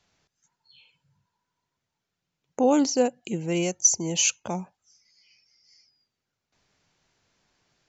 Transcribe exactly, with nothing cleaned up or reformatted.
польза и вред снежка